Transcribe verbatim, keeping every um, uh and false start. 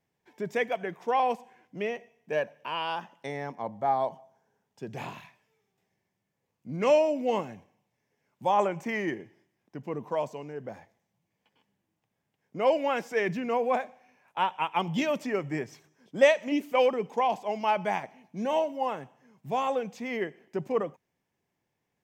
To take up the cross meant that I am about to die. No one volunteered to put a cross on their back. No one said, you know what? I, I, I'm guilty of this. Let me throw the cross on my back. No one volunteered to put a